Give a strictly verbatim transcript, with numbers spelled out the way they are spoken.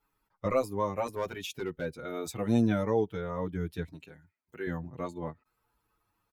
Раз, два, раз, два, три, четыре, пять. Э, сравнение роута и аудиотехники. Прием. Раз, два.